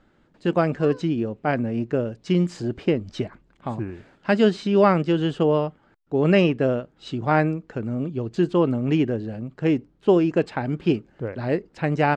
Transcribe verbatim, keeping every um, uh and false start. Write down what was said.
智冠科技有办了一个金瓷片奖，哦，他就希望就是说国内的喜欢可能有制作能力的人可以做一个产品来参加